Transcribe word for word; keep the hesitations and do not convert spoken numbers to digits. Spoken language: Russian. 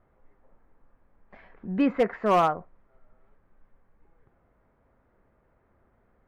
Бисексуал.